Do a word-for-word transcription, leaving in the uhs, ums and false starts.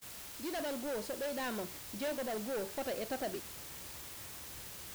ɗiɗaɓal goho so ɓeydama jeegoɓal goho fota e tataɓe